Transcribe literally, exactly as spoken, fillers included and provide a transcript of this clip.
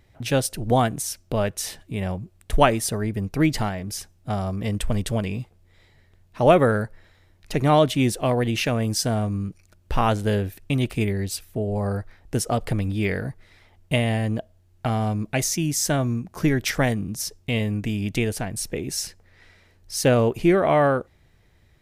just once, but, you know, twice or even three times um, in twenty twenty. However, technology is already showing some positive indicators for this upcoming year. And um, I see some clear trends in the data science space. So here are